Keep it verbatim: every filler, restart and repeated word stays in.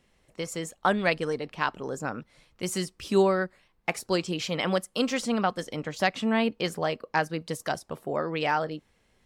This is unregulated capitalism. This is pure exploitation. And what's interesting about this intersection, right, is like, as we've discussed before, reality